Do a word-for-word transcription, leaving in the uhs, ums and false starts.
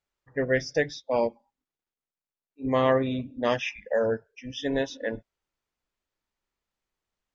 Characteristics of Imari nashi are juiciness and